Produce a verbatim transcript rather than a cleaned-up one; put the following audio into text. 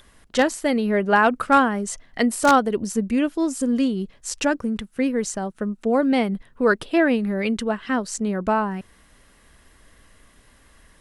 Just then he heard loud cries, and saw that it was the beautiful Zélie struggling to free herself from four men who were carrying her into a house nearby.